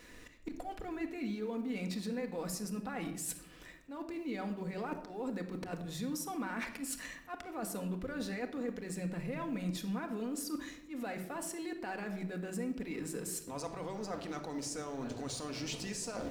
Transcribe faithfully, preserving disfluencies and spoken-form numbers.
e comprometeria o ambiente de negócios no país. Na opinião do relator, deputado Gilson Marques, a aprovação do projeto representa realmente um avanço e vai facilitar a vida das empresas. Nós aprovamos aqui na Comissão de Constituição e Justiça